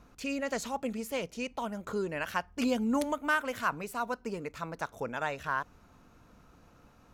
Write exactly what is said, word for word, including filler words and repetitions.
ที่น่าจะชอบเป็นพิเศษที่ตอนกลางคืนเนี่ยนะคะเตียงนุ่มมากๆเลยค่ะไม่ทราบว่าเตียงเนี่ยทำมาจากขนอะไรคะ